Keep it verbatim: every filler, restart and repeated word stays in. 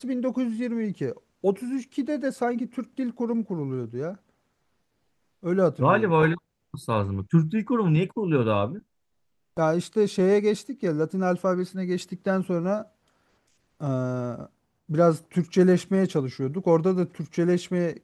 bin dokuz yüz yirmi iki. otuz ikide de sanki Türk Dil Kurumu kuruluyordu ya. Öyle hatırlıyorum. Galiba öyle olması lazım. Türk Dil Kurumu niye kuruluyordu abi? Ya işte şeye geçtik ya, Latin alfabesine geçtikten sonra eee, biraz Türkçeleşmeye çalışıyorduk. Orada da Türkçeleşmeye